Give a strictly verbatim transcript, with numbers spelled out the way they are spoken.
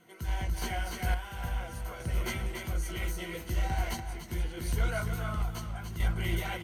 Последними дня, теперь же все равно, а мне приятно.